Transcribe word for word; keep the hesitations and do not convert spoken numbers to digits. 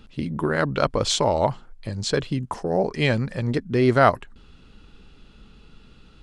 He grabbed up a saw and said he'd crawl in and get Dave out.